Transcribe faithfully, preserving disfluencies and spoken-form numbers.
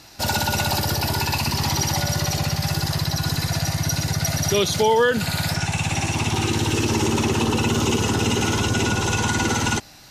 Goes forward.